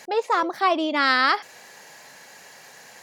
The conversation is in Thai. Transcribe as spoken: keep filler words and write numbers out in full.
ไม่ซ้ำใครดีนะ